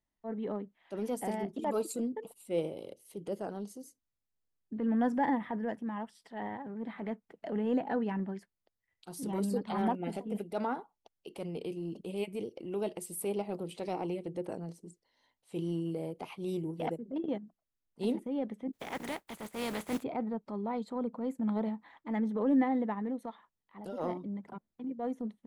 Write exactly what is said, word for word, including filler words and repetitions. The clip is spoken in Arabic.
باور بي اي. طب انت آه استخدمتيش بايثون في في الداتا اناليسيس؟ بالمناسبه انا لحد دلوقتي ما اعرفش غير حاجات قليله قوي عن بايثون، اصل يعني ما بايثون انا لما تعمقتش اخدت في فيها. الجامعه كان ال... هي دي اللغه الاساسيه اللي احنا كنا بنشتغل عليها في الداتا اناليسيس، في التحليل هي وكده. اساسيه، ايه. اساسيه بس انت قادره اساسيه بس انت قادره تطلعي شغل كويس من غيرها. انا مش بقول ان انا اللي بعمله صح على اه فكره، اه. انك تتعلمي بايثون